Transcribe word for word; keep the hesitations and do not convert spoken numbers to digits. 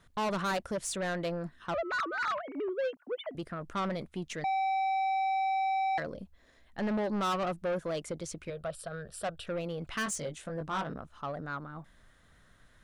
All the high cliffs surrounding how become a prominent feature entirely, and the molten lava of both lakes had disappeared by some subterranean passage from the bottom of Halemaumau.